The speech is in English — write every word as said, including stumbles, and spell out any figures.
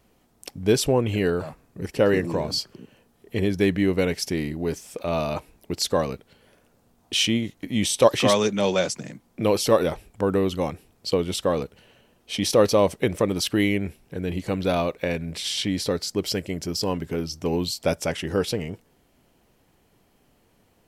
This one here with Karrion Kross in his debut of N X T with uh, with Scarlett. She you start Scarlett, no last name. No, start yeah. Bordeaux is gone, so just Scarlett. She starts off in front of the screen, and then he comes out, and she starts lip syncing to the song because those that's actually her singing.